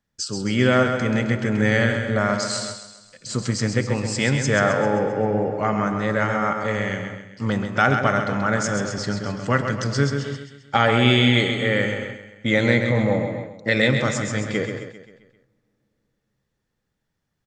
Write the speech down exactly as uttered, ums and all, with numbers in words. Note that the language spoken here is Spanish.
su vida tiene que tener la s- suficiente conciencia o, o a manera eh, mental para tomar esa decisión tan fuerte. Entonces, ahí eh, viene como el énfasis en que